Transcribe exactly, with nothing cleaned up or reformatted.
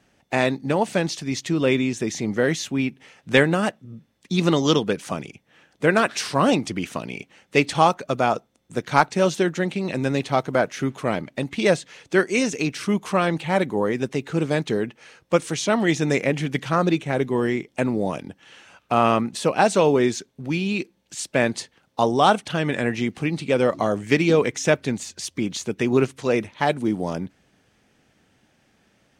And no offense to these two ladies, they seem very sweet. They're not even a little bit funny. They're not trying to be funny. They talk about the cocktails they're drinking, and then they talk about true crime. And P S, there is a true crime category that they could have entered, but for some reason they entered the comedy category and won. Um, so as always, we spent a lot of time and energy putting together our video acceptance speech that they would have played had we won.